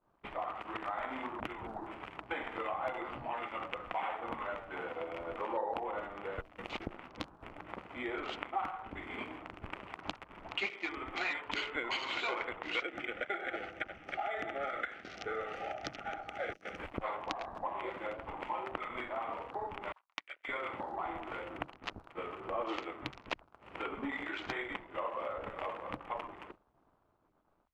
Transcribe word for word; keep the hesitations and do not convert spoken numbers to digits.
Which I knew to think that I was smart enough to buy them at the, the low, and uh, he is not being kicked in the pants. I'm, uh, uh, I, I, money, I've got some money that they got a program together for life that, that others than the leisure stating of a, of a public.